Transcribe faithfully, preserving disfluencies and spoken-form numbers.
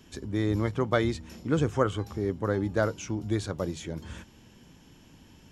de nuestro país y los esfuerzos que, por evitar su desaparición.